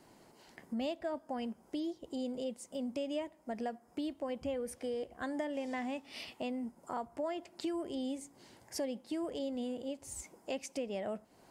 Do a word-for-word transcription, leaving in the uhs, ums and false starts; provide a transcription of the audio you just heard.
make a point P in its interior, मतलब P point है उसके अंदर लेना है, and point Q is sorry Q in its exterior, और